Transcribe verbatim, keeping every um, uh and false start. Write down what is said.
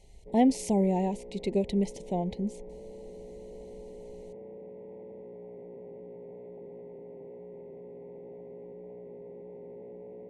I am sorry I asked you to go to Mister Thornton's.